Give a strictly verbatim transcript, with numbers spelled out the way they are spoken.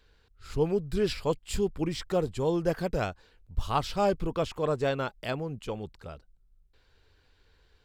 সমুদ্রে স্বচ্ছ পরিষ্কার জল দেখাটা ভাষায় প্রকাশ করা যায় না এমন চমৎকার!